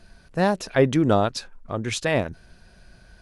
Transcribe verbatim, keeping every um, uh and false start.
That I do not understand.